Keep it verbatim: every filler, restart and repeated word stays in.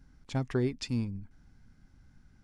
Chapter eighteen.